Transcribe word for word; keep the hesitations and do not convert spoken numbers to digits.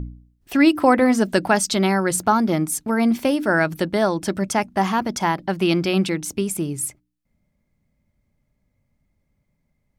Three-quarters of the questionnaire respondents were in favor of the bill to protect the habitat of the endangered species.